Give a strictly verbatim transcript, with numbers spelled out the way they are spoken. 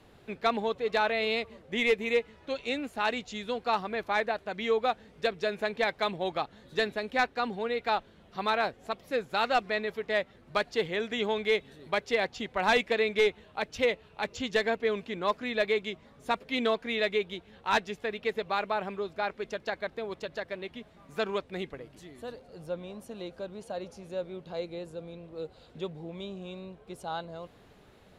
कम होते जा रहे हैं धीरे धीरे। तो इन सारी चीज़ों का हमें फ़ायदा तभी होगा जब जनसंख्या कम होगा। जनसंख्या कम होने का हमारा सबसे ज़्यादा बेनिफिट है, बच्चे हेल्दी होंगे, बच्चे अच्छी पढ़ाई करेंगे, अच्छे अच्छी जगह पे उनकी नौकरी लगेगी, सबकी नौकरी लगेगी। आज जिस तरीके से बार बार हम रोजगार पे चर्चा करते हैं वो चर्चा करने की ज़रूरत नहीं पड़ेगी। सर, ज़मीन से लेकर भी सारी चीज़ें अभी उठाई गई, ज़मीन जो भूमिहीन किसान हैं